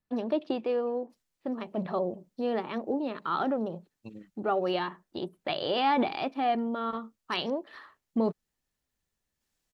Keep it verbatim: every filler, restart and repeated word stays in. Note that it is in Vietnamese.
những cái chi tiêu sinh hoạt bình thường như là ăn uống, nhà ở đồ nè. Ừ. Rồi à, chị sẽ để thêm uh, khoảng mười